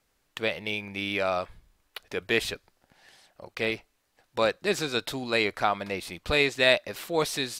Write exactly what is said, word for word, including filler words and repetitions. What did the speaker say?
threatening the uh, the bishop. Okay, but this is a two-layer combination. He plays that. It forces